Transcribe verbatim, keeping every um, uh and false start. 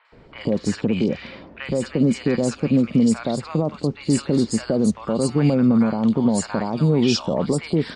Proces Srbije. Predstavnici resornih ministarstva potpisali su sedam sporazuma i memoranduma o saradnji u više oblasti,